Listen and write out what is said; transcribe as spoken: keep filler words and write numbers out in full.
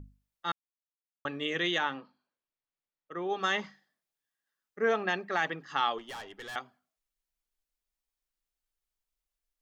วันนี้หรือยังรู้ไหมเรื่องนั้นกลายเป็นข่าวใหญ่ไปแล้ว